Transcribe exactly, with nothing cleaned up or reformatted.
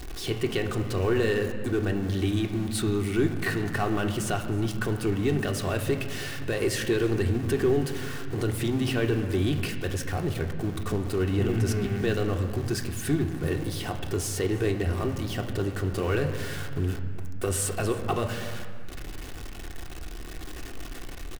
ich hätte gern Kontrolle über mein Leben zurück und kann manche Sachen nicht kontrollieren, ganz häufig bei Essstörungen der Hintergrund. Und dann finde ich halt einen Weg, weil das kann ich halt gut kontrollieren und das gibt mir dann auch ein gutes Gefühl, weil ich habe das selber in der Hand, ich habe da die Kontrolle. Und das, also, aber